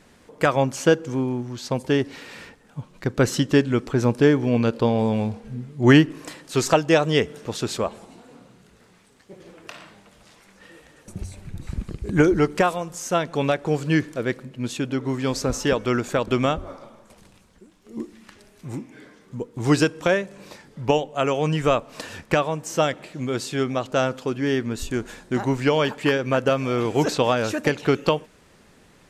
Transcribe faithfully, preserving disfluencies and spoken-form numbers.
quarante-sept, vous vous sentez en capacité de le présenter ou on attend? Oui, ce sera le dernier pour ce soir. Le, le quarante-cinq, on a convenu avec M. de Gouvion-Saint-Cyr de le faire demain. Vous, vous êtes prêts? Bon, alors on y va. quarante-cinq, M. Martin introduit et M. de Gouvion, et puis Mme Roux aura quelques temps.